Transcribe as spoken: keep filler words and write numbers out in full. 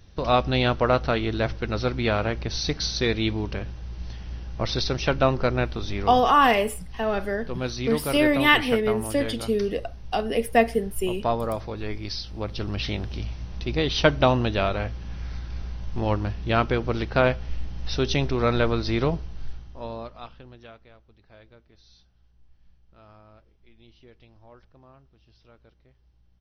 तो आपने यहाँ पढ़ा था, ये लेफ्ट पे नजर भी आ रहा है कि सिक्स से रीबूट है और सिस्टम शट डाउन करना है तो जीरो। All eyes, however, तो मैं जीरो कर देता हूँ तो शट डाउन हो जाएगा और पावर ऑफ हो जाएगी इस वर्चुअल मशीन की। ठीक है, शट डाउन में जा रहा है मोड में। यहाँ पे ऊपर लिखा है switching to run level zero और आखिर में जाके आपको दिखाएगा कि इनिशिएटिंग हॉल्ट कमांड कुछ इस तरह करके